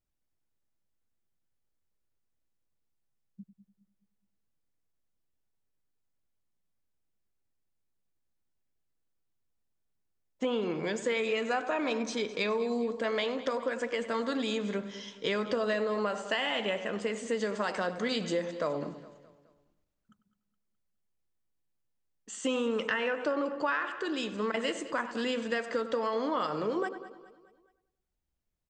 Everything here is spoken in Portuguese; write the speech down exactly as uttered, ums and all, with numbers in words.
Sim, eu sei exatamente. Eu também tô com essa questão do livro. Eu tô lendo uma série, que eu não sei se você já ouviu falar, aquela Bridgerton. Sim, aí eu tô no quarto livro, mas esse quarto livro deve que eu tô há um ano. Uma...